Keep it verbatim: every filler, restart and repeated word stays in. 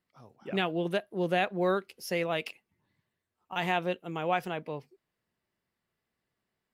Oh, wow. Yeah. Now, will that will that work? Say, like, I have it, and my wife and I both